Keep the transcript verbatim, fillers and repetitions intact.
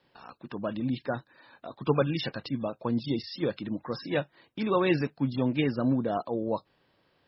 uh, kutobadilika uh, kutobadilisha katiba kwa njia isiyo ya kidemokrasia ili waweze kujiongeza muda wa